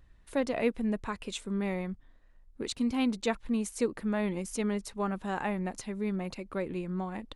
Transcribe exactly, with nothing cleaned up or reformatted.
Freda opened the package from Miriam, which contained a Japanese silk kimono similar to one of her own that her roommate had greatly admired.